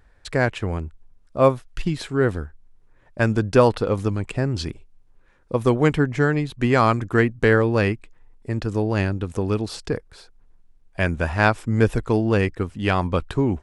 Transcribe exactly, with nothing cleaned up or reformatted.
Saskatchewan, of Peace River, and the delta of the Mackenzie, of the winter journeys beyond Great Bear Lake into the land of the Little Sticks, and the half-mythical lake of Yamba Tooh.